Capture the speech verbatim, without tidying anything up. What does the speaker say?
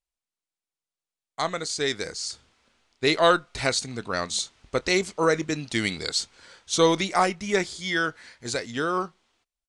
I'm going to say this. They are testing the grounds, but they've already been doing this. So the idea here is that you're